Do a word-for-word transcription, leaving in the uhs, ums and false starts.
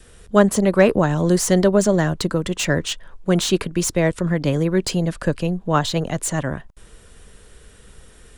Once in a great while, Lucinda was allowed to go to church when she could be spared from her daily routine of cooking, washing, et cetera.